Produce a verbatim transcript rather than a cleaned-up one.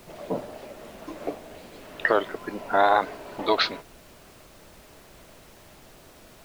Только а, Доксон.